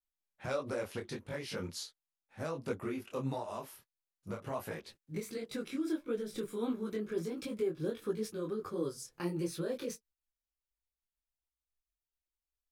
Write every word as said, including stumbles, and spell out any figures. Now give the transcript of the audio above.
help the afflicted patients, help the grieved ummah of the Prophet. This led two queues of brothers to form who then presented their blood for this noble cause. And this work is